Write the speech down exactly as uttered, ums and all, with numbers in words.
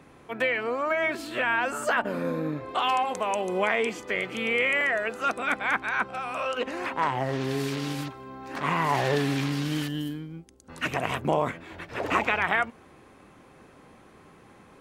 Delicious! All the wasted years! I gotta have more. I gotta have